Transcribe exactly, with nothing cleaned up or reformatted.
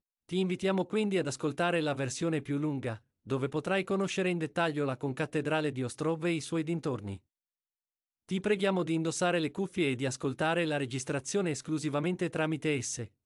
Ti invitiamo quindi ad ascoltare la versione più lunga, dove potrai conoscere in dettaglio la concattedrale di Ostrov e i suoi dintorni. Ti preghiamo di indossare le cuffie e di ascoltare la registrazione esclusivamente tramite esse,